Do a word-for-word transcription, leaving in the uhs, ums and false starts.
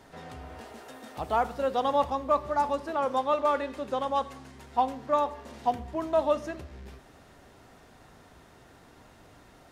আৰু তাৰ পিছতে জনমত সংগ্ৰহ কৰা হৈছিল আৰু মঙলবাৰৰ দিনটোত জনমত সংগ্ৰহ সম্পূৰ্ণ হৈছিল